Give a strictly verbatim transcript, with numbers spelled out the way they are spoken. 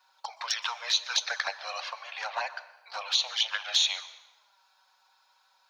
Compositor més destacat de la família Bach de la seva generació.